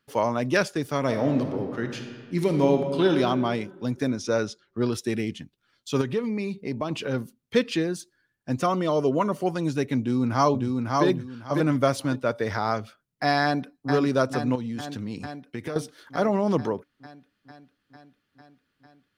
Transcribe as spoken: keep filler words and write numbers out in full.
And I guess they thought I owned the brokerage, even though clearly on my LinkedIn it says real estate agent. So they're giving me a bunch of pitches and telling me all the wonderful things they can do and how do and how big and how of an investment that they have. And really and, that's and, of no use and, to me and, because and, I don't own the brokerage. And, and, and, and, and,